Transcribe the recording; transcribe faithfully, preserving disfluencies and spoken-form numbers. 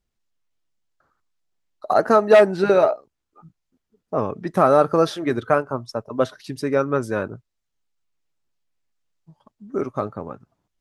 Kankam yancı, tamam, bir tane arkadaşım gelir kankam zaten. Başka kimse gelmez yani. Buyur kankam hadi.